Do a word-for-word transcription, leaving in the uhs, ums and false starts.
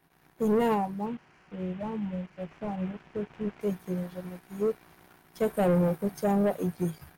inama reba mu gasanduku k'ibitekerezo mu gihe cy'akaruhuko cyangwa igihe